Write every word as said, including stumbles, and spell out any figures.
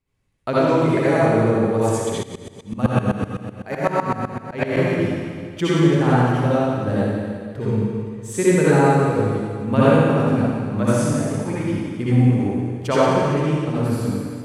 ꯑꯗꯣꯝꯒꯤ ꯑꯌꯥꯕ ꯋꯥꯁꯛꯆꯩ, ꯃꯔꯝꯗꯤ ꯑꯩꯍꯥꯛꯅ ꯑꯩꯈꯣꯏꯒꯤ ꯆꯨꯝꯅ ꯂꯥꯟꯈꯤꯕ ꯂꯟ ꯊꯨꯝ ꯁꯤꯟꯕ ꯂꯥꯡꯕ ꯇꯧꯏ, ꯃꯔꯝ ꯑꯗꯨꯅ ꯃꯁꯤꯅ ꯑꯩꯈꯣꯏꯒꯤ ꯏꯃꯨꯡꯕꯨ ꯆꯥꯎꯈꯠꯍꯜꯂꯤ ꯑꯃꯁꯨꯡ